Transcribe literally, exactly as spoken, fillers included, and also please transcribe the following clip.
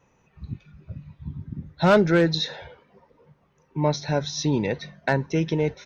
Hundreds must have seen it and taken it